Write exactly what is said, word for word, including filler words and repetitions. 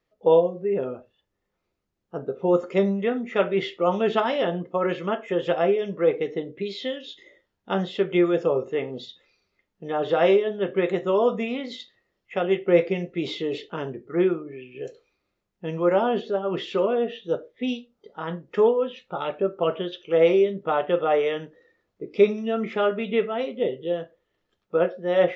all the earth. And the fourth kingdom shall be strong as iron, forasmuch as iron breaketh in pieces, and subdueth all things. And as iron that breaketh all these, shall it break in pieces and bruise. And whereas thou sawest the feet and toes, part of potter's clay and part of iron, the kingdom shall be divided, but there